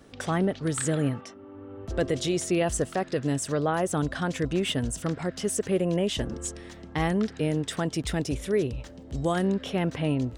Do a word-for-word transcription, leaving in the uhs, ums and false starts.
climate resilient. But the G C F's effectiveness relies on contributions from participating nations, and in twenty twenty-three, one campaign